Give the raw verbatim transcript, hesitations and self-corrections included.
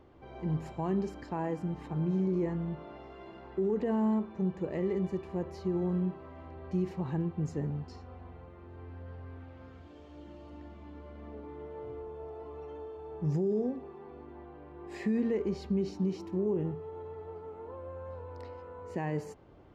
in Freundeskreisen, Familien oder punktuell in Situationen, die vorhanden sind. Wo fühle ich mich nicht wohl? Sei es